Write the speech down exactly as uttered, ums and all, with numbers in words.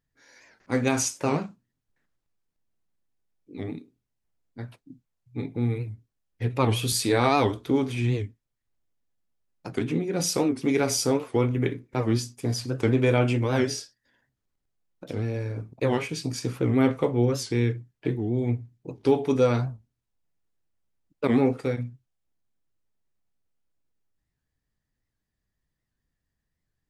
a gastar um, um- um reparo social, tudo de até de imigração, muita imigração, foi liber- talvez tenha sido até liberal demais. É, eu acho assim que você foi numa época boa, você pegou o topo da, da montanha.